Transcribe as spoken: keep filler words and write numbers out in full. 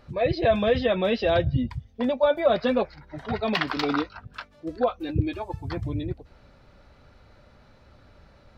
Maisha maisha maisha aje. Nilikwambia wachanga kukua kama mtu mwenye kukua na nimetoka kuvia kwa nini